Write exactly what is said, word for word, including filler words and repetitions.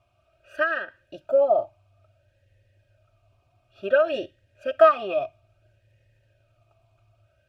さあ行こう。広い世界へ。